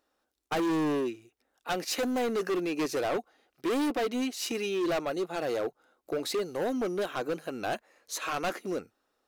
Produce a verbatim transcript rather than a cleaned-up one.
आयै, आं चेन्नाइ नोगोरनि गेजेराव बेबायदि सिरि लामानि भारायाव गंसे न' मोननो हागोन होनना सानाखैमोन।